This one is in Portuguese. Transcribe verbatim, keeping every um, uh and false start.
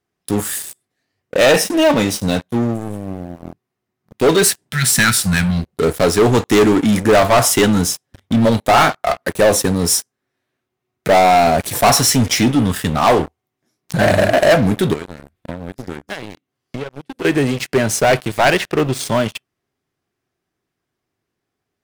tu é cinema isso, né? Tu todo esse processo, né? Fazer o roteiro e gravar cenas e montar aquelas cenas pra que faça sentido no final é, é muito doido, né? É muito doido. É, e, e é muito doido a gente pensar que várias produções